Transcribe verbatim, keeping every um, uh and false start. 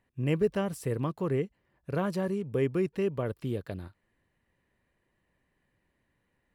ᱱᱮᱵᱮᱛᱟᱨ ᱥᱮᱨᱢᱟ ᱠᱚᱨᱮ ᱨᱟᱡᱽᱟᱹᱨᱤ ᱵᱟᱹᱭ ᱵᱟᱹᱭᱛᱮ ᱵᱟᱹᱲᱛᱤ ᱟᱠᱟᱱᱟ ᱾